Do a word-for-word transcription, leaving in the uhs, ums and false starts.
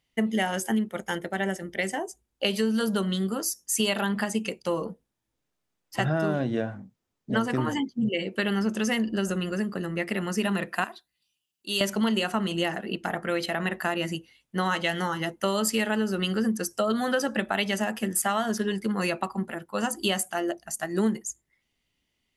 empleado es tan importante para las empresas, ellos los domingos cierran casi que todo. O sea, Ah, tú, ya, ya no sé cómo es entiendo. en Chile, pero nosotros en los domingos en Colombia queremos ir a mercar y es como el día familiar y para aprovechar a mercar y así. No, allá no, allá todo cierra los domingos, entonces todo el mundo se prepara y ya sabe que el sábado es el último día para comprar cosas y hasta el, hasta el lunes.